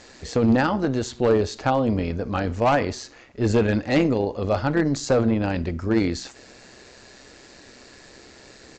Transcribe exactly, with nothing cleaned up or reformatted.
So now the display is telling me that my vise is at an angle of one hundred seventy-nine degrees.